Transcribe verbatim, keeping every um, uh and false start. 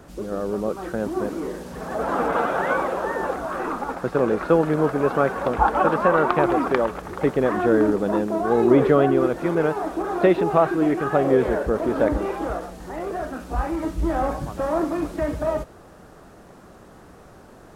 near our remote transmit facility. So we'll be moving this microphone to the center of campus field, picking up Jerry Rubin, and we'll rejoin you in a few minutes. Station, possibly you can play music for a few seconds.